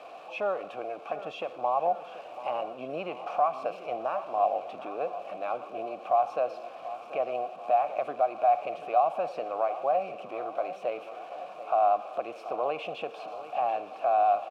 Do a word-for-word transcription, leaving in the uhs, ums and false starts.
into an apprenticeship model, and you needed process in that model to do it, and now you need process getting back everybody back into the office in the right way and keeping everybody safe. Uh, but it's the relationships and uh,